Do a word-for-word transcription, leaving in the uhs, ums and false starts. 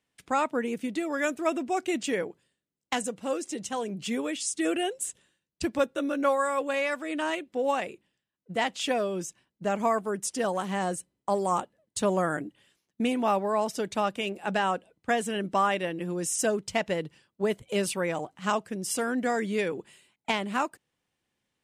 property. If you do, we're going to throw the book at you. As opposed to telling Jewish students to put the menorah away every night. Boy, that shows that Harvard still has a lot to learn. Meanwhile, we're also talking about President Biden, who is so tepid with Israel. How concerned are you? And how